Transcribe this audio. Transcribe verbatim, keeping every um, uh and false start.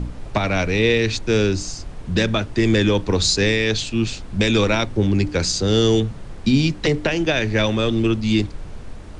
parar arestas, debater melhor processos, melhorar a comunicação e tentar engajar o maior número de